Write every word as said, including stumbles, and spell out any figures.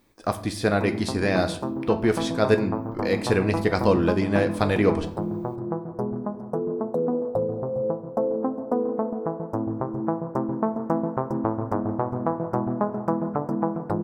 αυτής της σεναριακής ιδέας, το οποίο φυσικά δεν εξερευνήθηκε καθόλου, δηλαδή είναι φανερή όπως.